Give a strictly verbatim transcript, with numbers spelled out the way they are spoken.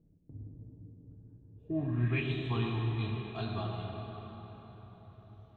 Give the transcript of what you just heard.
Food we waiting for you in Albania.